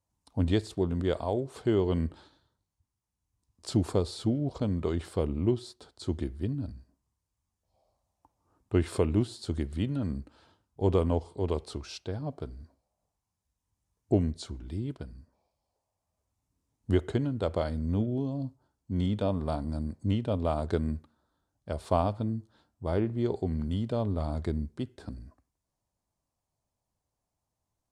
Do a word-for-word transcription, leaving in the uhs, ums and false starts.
Und jetzt wollen wir aufhören, zu versuchen, durch Verlust zu gewinnen. Durch Verlust zu gewinnen oder noch oder zu sterben, um zu leben. Wir können dabei nur Niederlagen, Niederlagen erfahren, weil wir um Niederlagen bitten.